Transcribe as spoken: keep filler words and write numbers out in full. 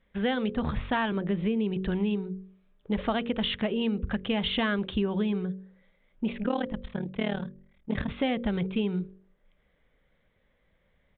החזר מתוך הסל, מגזינים, עיתונים. נפרק את השקעים, פקקי השם, כיורים. נסגור את הפסנתר, נכסה את המתים.